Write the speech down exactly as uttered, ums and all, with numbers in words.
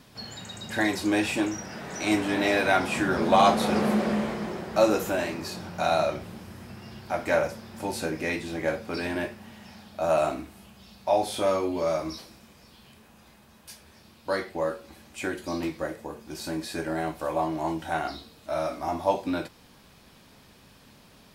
Transmission, engine in it, I'm sure lots of other things. Uh, I've got a full set of gauges I got to put in it. Um, also, um, brake work. I'm sure it's going to need brake work. This thing's sit around for a long, long time. Uh, I'm hoping that